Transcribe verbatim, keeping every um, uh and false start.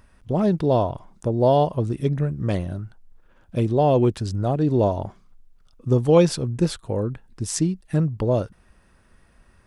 Blind law, the law of the ignorant man, a law which is not a law, the voice of discord, deceit, and blood.